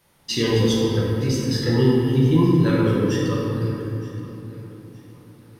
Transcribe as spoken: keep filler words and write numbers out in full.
Les condicions dels contractistes que no impliquin la resolució del conflicte.